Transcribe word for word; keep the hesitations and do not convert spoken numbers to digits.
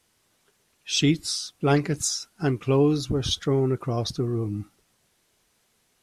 Sheets, blankets and clothes were strewn across the room.